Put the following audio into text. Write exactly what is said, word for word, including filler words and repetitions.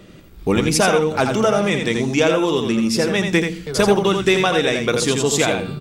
Polemizaron alturadamente en un diálogo donde inicialmente se abordó el tema de la inversión social.